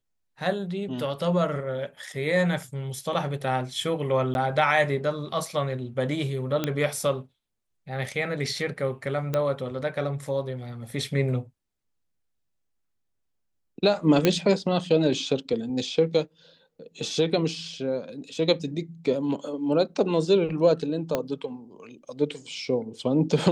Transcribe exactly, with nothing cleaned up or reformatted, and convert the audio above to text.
هل دي مم. بتعتبر خيانة في المصطلح بتاع الشغل، ولا ده عادي، ده ال- أصلا البديهي وده اللي بيحصل؟ يعني خيانة للشركة والكلام دوت، ولا ده كلام فاضي ما ما فيش منه؟ لا، ما فيش حاجة اسمها خيانة للشركة، لأن الشركة الشركة مش الشركة بتديك م- مرتب نظير الوقت اللي انت قضيته قضيته في الشغل. فانت